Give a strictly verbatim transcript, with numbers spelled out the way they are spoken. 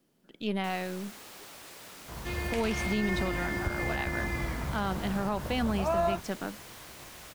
you know, voice demon children or whatever. Um, and her whole family is the victim of